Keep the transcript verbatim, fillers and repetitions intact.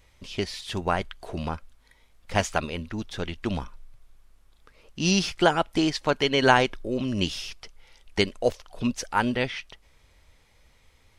Ist zu weit kummer, kannst am Ende du zu die Dummer. Ich glaub des vor dene Leid um nicht, denn oft kommt's anders,